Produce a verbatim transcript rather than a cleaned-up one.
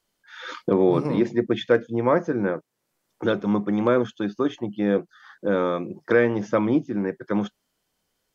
Вот. Угу. Если почитать внимательно, да, то мы понимаем, что источники э, крайне сомнительные, потому что